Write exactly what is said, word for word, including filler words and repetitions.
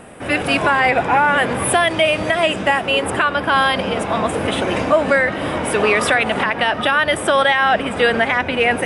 fifty-five on Sunday night. That means Comic-Con is almost officially over. So we are starting to pack up. John is sold out. He's doing the happy dance